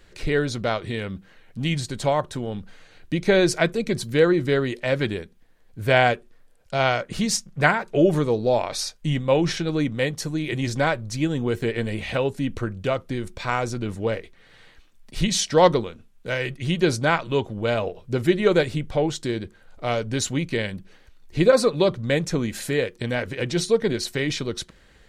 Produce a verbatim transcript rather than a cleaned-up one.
cares about him, needs to talk to him, because I think it's very, very evident that uh, he's not over the loss emotionally, mentally, and he's not dealing with it in a healthy, productive, positive way. He's struggling. Uh, he does not look well. The video that he posted uh, this weekend, he doesn't look mentally fit in that. Just look at his facial expression.